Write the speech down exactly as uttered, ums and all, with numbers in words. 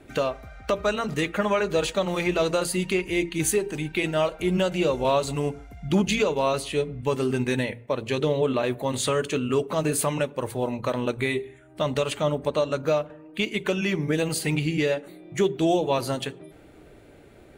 ਕੀਤਾ ਤਾਂ ਪਹਿਲਾਂ ਦੇਖਣ ਵਾਲੇ ਦਰਸ਼ਕਾਂ ਨੂੰ ਇਹ ਲੱਗਦਾ ਸੀ ਕਿ ਇਹ ਕਿਸੇ ਤਰੀਕੇ ਨਾਲ ਇਹਨਾਂ ਦੀ ਆਵਾਜ਼ ਨੂੰ ਦੂਜੀ ਆਵਾਜ਼ 'ਚ ਬਦਲ ਦਿੰਦੇ ਨੇ, ਪਰ ਜਦੋਂ ਉਹ ਲਾਈਵ ਕਨਸਰਟ 'ਚ ਲੋਕਾਂ ਦੇ ਸਾਹਮਣੇ ਪਰਫਾਰਮ ਕਰਨ ਲੱਗੇ ਤਾਂ ਦਰਸ਼ਕਾਂ ਨੂੰ ਪਤਾ ਲੱਗਾ ਕਿ ਇਕੱਲੀ ਮਿਲਨ ਸਿੰਘ ਹੀ ਹੈ ਜੋ ਦੋ ਆਵਾਜ਼ਾਂ 'ਚ